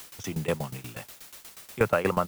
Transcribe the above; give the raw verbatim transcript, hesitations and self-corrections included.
tosin demonille, jota ilman